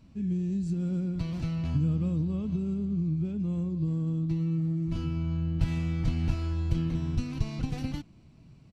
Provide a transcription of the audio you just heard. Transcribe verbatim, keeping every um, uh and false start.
Bize yaraladı ben ağladım.